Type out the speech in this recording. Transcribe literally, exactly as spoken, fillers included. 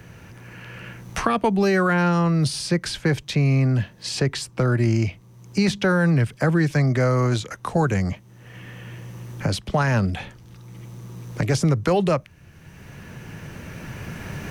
Probably around six fifteen, six thirty Eastern, if everything goes according as planned. I guess in the build-up